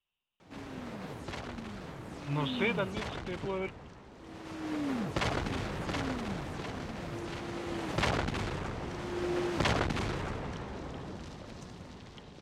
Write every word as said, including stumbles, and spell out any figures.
No sé, tal vez te pudo haber...